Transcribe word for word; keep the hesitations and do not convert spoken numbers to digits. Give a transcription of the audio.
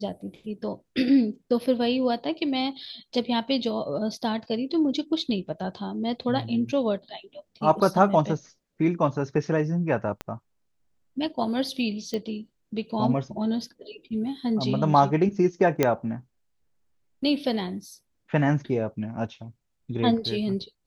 जाती थी। तो तो फिर वही हुआ था कि मैं जब यहाँ पे जॉब स्टार्ट करी तो मुझे कुछ नहीं पता था, मैं थोड़ा हम्म। इंट्रोवर्ट काइंड ऑफ थी आपका उस था समय कौन सा पे। फील्ड, कौन सा स्पेशलाइजेशन क्या था आपका? मैं कॉमर्स फील्ड से थी, बीकॉम कॉमर्स। ऑनर्स करी थी मैं। हाँ जी, मतलब हाँ जी। मार्केटिंग सीज क्या किया आपने? नहीं, फाइनेंस। फाइनेंस किया आपने, अच्छा। हाँ ग्रेट जी, ग्रेट। हाँ जी।